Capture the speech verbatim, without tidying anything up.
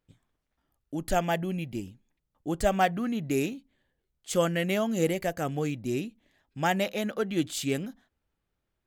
Utamaduni Day. Utamaduni Day chon ne ong'ere kaka Moi Day, mane en odiechieng'